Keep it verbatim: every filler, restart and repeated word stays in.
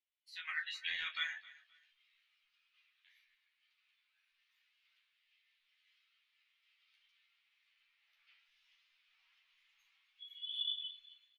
इससे हमारा डिस्प्ले जाता है।